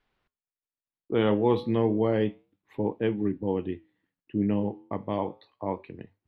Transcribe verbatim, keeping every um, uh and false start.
There was no way for everybody to know about alchemy.